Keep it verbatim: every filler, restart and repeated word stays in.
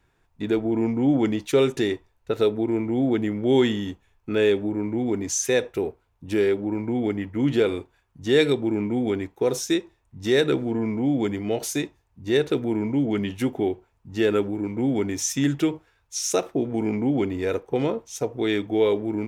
ɗiɗaɓuru ndu woni colte, tataɓuru ndu woni mboyi, nayeɓuru ndu woni setto, joyeɓuru ndu woni dujal, jeegaɓuru ndu woni korse, jeeɗaɓuru ndu woni mokse, jeetaɓuru ndu woni juko, jeenaɓuru ndu woni silto, sappo ɓuru ndu woni yarkoma, sappo e go'aɓuru